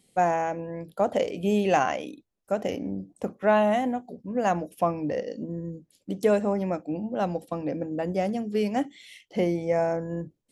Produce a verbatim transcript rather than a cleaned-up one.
và có thể ghi lại, có thể thực ra á, nó cũng là một phần để đi chơi thôi, nhưng mà cũng là một phần để mình đánh giá nhân viên á. Thì ờ,